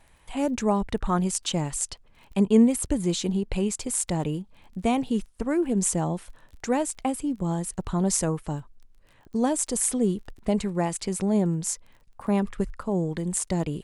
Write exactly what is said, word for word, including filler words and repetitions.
head dropped upon his chest, and in this position he paced his study. Then he threw himself, dressed as he was, upon a sofa, less to sleep than to rest his limbs, cramped with cold and study.